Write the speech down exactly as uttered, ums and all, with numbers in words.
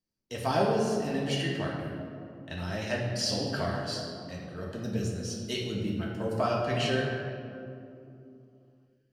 If I was an industry partner and I had sold cars and grew up in the business, it would be my profile picture